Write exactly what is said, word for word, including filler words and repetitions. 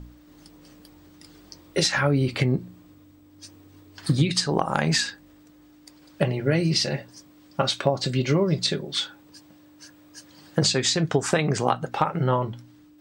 is how you can utilise an eraser as part of your drawing tools. And so simple things like the pattern on